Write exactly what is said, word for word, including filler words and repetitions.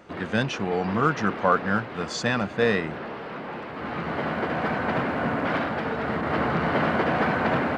eventual merger partner, the Santa Fe.